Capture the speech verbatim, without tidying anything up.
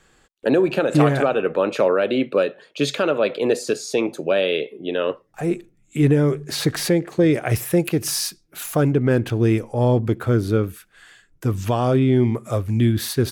I know we kind of talked yeah. about it a bunch already, but just kind of like in a succinct way, you know? I, you know, succinctly, I think it's fundamentally all because of the volume of new systems